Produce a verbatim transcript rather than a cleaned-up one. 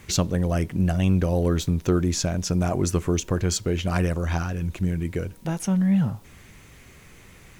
something like nine dollars and thirty cents. And that was the first participation I'd ever had in Community Good. That's unreal.